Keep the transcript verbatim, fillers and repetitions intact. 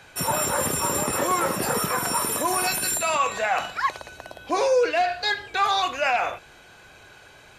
Who, who let the dogs out? Who let the dogs out?